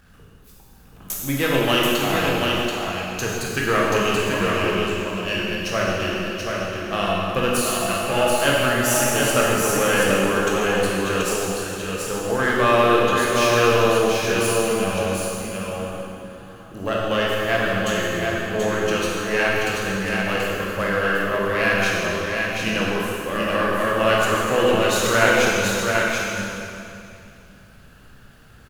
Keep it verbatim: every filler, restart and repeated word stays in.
We give a lifetime, a lifetime to, to figure out what it is, figure out what it is, and, and try to do, and try to do. Um, but it's uh, every single step of the way that we're told to just, to just don't worry about it, just chill, chill, you know, you know, let life happen, life happen, or just react, just and react. Life require a reaction, a reaction. You know, we're, our, our, our lives are full of distractions, distractions.